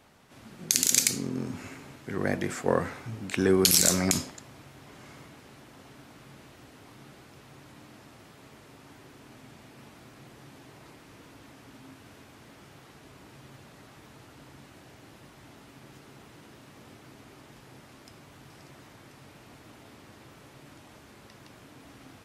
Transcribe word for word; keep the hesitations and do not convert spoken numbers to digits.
be ready for gluing them in.